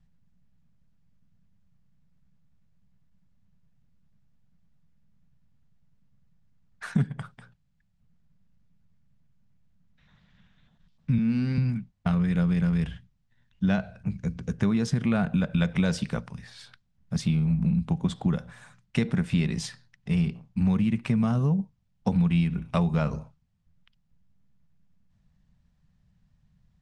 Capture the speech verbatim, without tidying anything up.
Mm, a ver, a ver, a ver. La, te te voy a hacer la, la, la clásica, pues, así un, un poco oscura. ¿Qué prefieres? Eh, ¿morir quemado o morir ahogado?